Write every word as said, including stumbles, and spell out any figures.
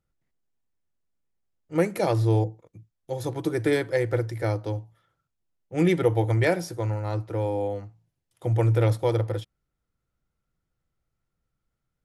Ma in caso ho saputo che te hai praticato, un libro può cambiarsi con un altro componente della squadra per